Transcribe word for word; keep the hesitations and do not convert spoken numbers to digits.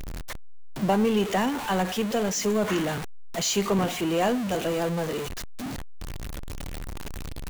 Va militar a l'equip de la seua vila, així com al filial del Reial Madrid.